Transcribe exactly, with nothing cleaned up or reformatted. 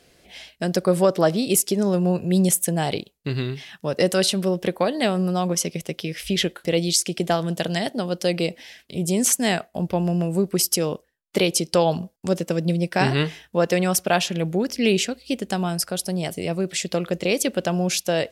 И он такой, вот, лови, и скинул ему мини-сценарий. Uh-huh. Вот, это очень было прикольно, и он много всяких таких фишек периодически кидал в интернет, но в итоге единственное, он, по-моему, выпустил третий том вот этого дневника, uh-huh. вот, и у него спрашивали, будут ли еще какие-то тома, он сказал, что нет, я выпущу только третий, потому что